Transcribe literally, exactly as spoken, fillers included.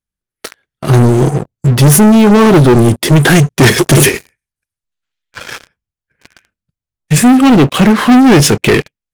あの、ディズニーワールドに行ってみたいって言ってて。ディズニーワールドカリフォルニアでしたっけ？